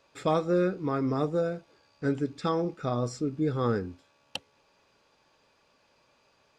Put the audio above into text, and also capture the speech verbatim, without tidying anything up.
father, my mother, and the town castle behind.